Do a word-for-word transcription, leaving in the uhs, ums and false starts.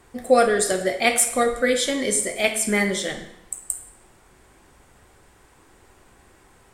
Headquarters of the X Corporation is the X Mansion.